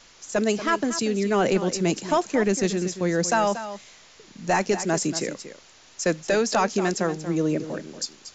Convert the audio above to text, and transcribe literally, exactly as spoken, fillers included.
something happens to you and you're not able to make healthcare decisions for yourself, that gets messy too. So those documents are really important.